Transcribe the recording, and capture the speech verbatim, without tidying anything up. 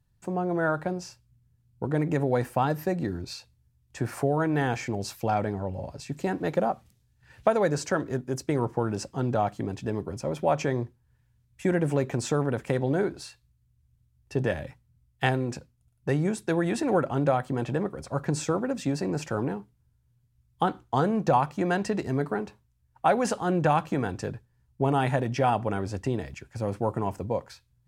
among Americans, we're going to give away five figures to foreign nationals flouting our laws. You can't make it up. By the way, this term, it, it's being reported as undocumented immigrants. I was watching putatively conservative cable news today, and they used they were using the word undocumented immigrants. Are conservatives using this term now? Un- undocumented immigrant? I was undocumented when I had a job when I was a teenager because I was working off the books.